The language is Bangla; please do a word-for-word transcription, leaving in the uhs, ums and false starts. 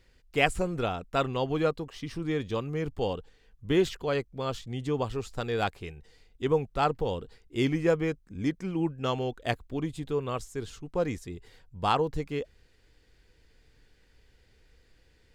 ক্যাসান্দ্রা তার নবজাতক শিশুদের জন্মের পর বেশ কয়েক মাস নিজ বাসস্থানে রাখেন এবং তারপর এলিজাবেথ লিটলউড নামক এক পরিচিত নার্সের সুপারিশে বারো থেকে